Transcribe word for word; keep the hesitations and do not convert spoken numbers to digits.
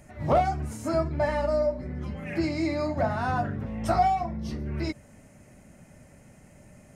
What's the matter when you feel right? Don't you feel